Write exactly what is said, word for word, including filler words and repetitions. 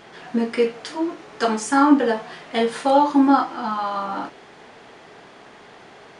mais que tout ensemble, elles forment euh,